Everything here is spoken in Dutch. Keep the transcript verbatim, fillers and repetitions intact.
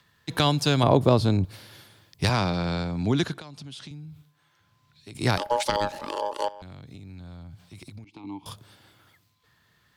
kanten, maar ook wel zijn ja, uh, moeilijke kanten misschien. Ik, ja, ik moest daar uh, in. Uh, ik, ik moest daar nog